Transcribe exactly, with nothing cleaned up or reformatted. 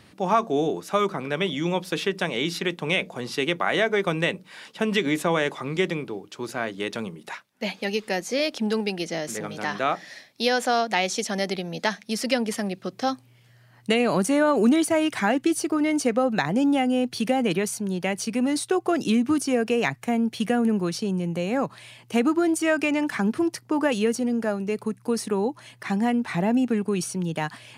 포하고 서울 강남의 유흥업소 실장 A씨를 통해 권 씨에게 마약을 건넨 현직 의사와의 관계 등도 조사할 예정입니다. 네, 여기까지 김동빈 기자였습니다. 네, 감사합니다. 이어서 날씨 전해드립니다. 이수경 기상 리포터. 네, 어제와 오늘 사이 가을비치고는 제법 많은 양의 비가 내렸습니다. 지금은 수도권 일부 지역에 약한 비가 오는 곳이 있는데요. 대부분 지역에는 강풍특보가 이어지는 가운데 곳곳으로 강한 바람이 불고 있습니다.